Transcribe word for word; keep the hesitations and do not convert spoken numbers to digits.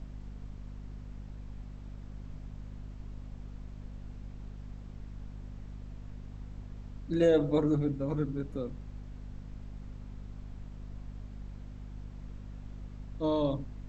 لعب برضه في الدوري الإيطالي. اه